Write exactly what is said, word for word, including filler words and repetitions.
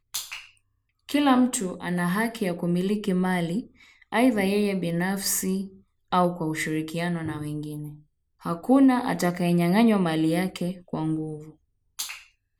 Kila mtu ana haki ya kumiliki mali, aidha yeye binafsi au kwa ushirikiano na wengine. Hakuna atakayenyang'anywa mali yake kwa nguvu.